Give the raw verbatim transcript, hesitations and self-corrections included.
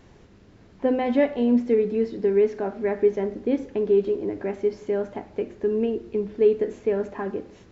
the measure aims to reduce the risk of representatives engaging in aggressive sales tactics to meet inflated sales targets